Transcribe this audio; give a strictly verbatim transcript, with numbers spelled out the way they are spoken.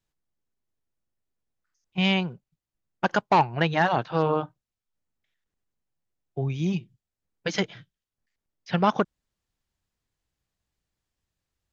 แห้งปลากระป๋องอะไรเงี้ยเหรอเธออุ้ยไม่ใช่ฉันว่าคน